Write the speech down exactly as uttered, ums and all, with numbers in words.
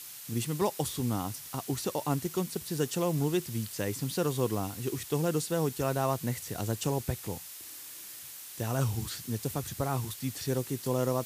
Když mi bylo osmnáct a už se o antikoncepci začalo mluvit více, jsem se rozhodla, že už tohle do svého těla dávat nechci a začalo peklo. To je ale hust, mně to fakt připadá hustý tři roky tolerovat